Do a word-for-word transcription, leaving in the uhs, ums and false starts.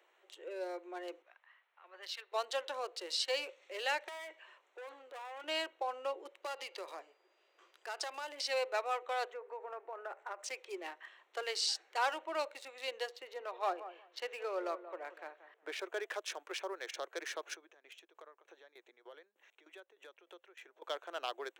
চ মানে আমাদের শিল্প অঞ্চলটা হচ্ছে সেই এলাকায় কোন ধরনের পণ্য উৎপাদিত হয়, কাঁচামাল হিসেবে ব্যবহার করার যোগ্য কোনো পণ্য আছে কিনা, তাহলে তার উপরেও কিছু কিছু ইন্ডাস্ট্রি যেন হয় সেদিকেও লক্ষ্য রাখা। বেসরকারি খাত সম্প্রসারণে সরকারি সব সুবিধা নিশ্চিত করার কথা জানিয়ে তিনি বলেন, কেউ যাতে যত্রতত্র শিল্প কারখানা না গড়ে